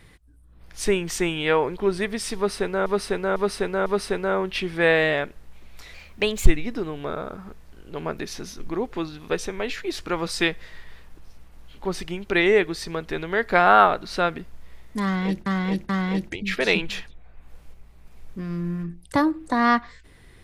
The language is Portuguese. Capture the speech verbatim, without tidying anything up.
Sim, sim, eu, inclusive se você não, você não, você não, você não tiver bem inserido numa numa desses grupos, vai ser mais difícil pra você conseguir emprego, se manter no mercado, sabe? Ai, É, ai, é, é ai, bem entendi. diferente. Hum, então tá.